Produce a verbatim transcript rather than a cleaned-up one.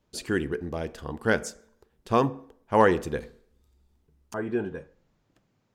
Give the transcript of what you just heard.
Security, written by Tom Krantz. Tom, how are you today? How are you doing today?